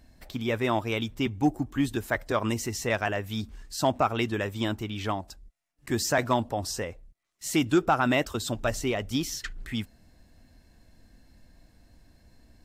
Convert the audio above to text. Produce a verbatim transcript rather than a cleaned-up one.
qu'il y avait en réalité beaucoup plus de facteurs nécessaires à la vie, sans parler de la vie intelligente, que Sagan pensait. Ces deux paramètres sont passés à dix, puis